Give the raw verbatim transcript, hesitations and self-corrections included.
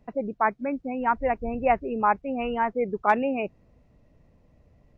ऐसे डिपार्टमेंट्स हैं, यहाँ पे कहेंगे ऐसे इमारतें हैं, यहाँ से दुकानें हैं।